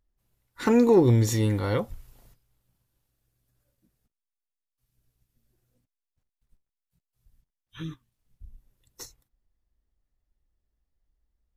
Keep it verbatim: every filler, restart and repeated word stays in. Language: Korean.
한국 음식인가요?